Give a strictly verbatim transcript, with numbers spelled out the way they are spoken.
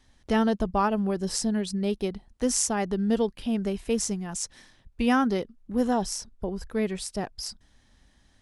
Down at the bottom were the sinners naked. This side, the middle, came they facing us. Beyond it, with us, but with greater steps.